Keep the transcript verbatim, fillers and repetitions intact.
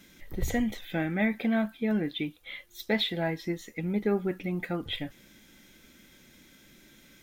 The Center for American Archaeology specializes in Middle Woodland culture.